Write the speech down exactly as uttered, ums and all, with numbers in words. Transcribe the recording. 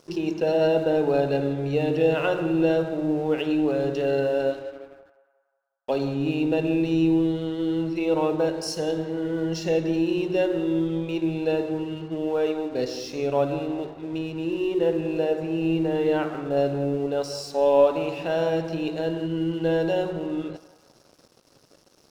الكتاب ولم يجعل له عوجا قيما لينذر بأسا شديدا من لدنه ويبشر المؤمنين الذين يعملون الصالحات أن لهم